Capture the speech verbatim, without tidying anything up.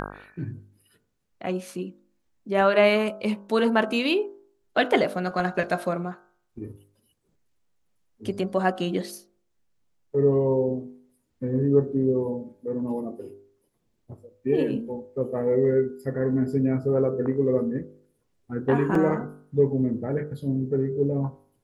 Ahí sí. Y ahora es, es puro Smart T V o el teléfono con las plataformas. Sí. ¿Qué tiempos aquellos? Pero es divertido ver una buena película. Hacer Sí. tiempo, tratar de ver- sacar una enseñanza de la película también. Hay películas Ajá. documentales que son películas